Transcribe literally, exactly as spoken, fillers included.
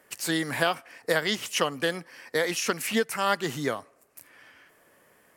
zu ihm, Herr, er riecht schon, denn er ist schon vier Tage hier.